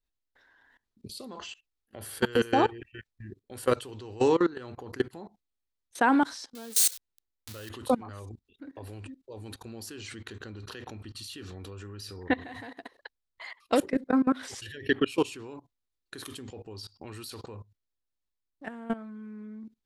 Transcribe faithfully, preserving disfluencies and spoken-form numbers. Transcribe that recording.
Ça marche. On On fait ça? fait on fait un tour de rôle et on compte les points? Ça marche, vas-y, Bah tu écoute, mais commences. avant, avant de, avant de commencer, je suis quelqu'un de très compétitif. On doit jouer sur. euh, Ok, ça Faut que marche. je gagne quelque chose, tu vois. Qu'est-ce que tu me proposes? On joue sur quoi? Euh,